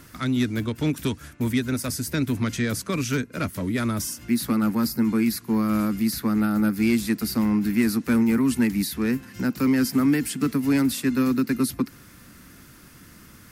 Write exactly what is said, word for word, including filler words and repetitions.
Ani jednego punktu, mówi jeden z asystentów Macieja Skorży, Rafał Janas. Wisła na własnym boisku, a Wisła na, na wyjeździe to są dwie zupełnie różne Wisły. Natomiast no, my przygotowując się do, do tego spotkania,